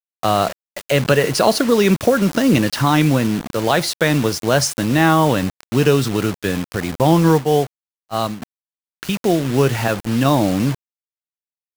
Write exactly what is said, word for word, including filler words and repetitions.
Uh, and, but it's also a really important thing in a time when the lifespan was less than now and widows would have been pretty vulnerable. Um, people would have known